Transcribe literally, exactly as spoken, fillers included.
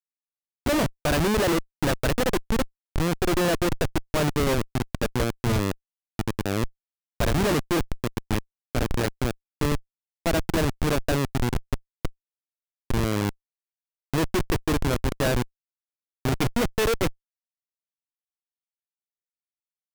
Bueno, para mí la, la pareja de lectura no se ve apuesta cuando para mí la lectura para mí la lectura tan no siempre quiero que la apuesta lo que sí espero es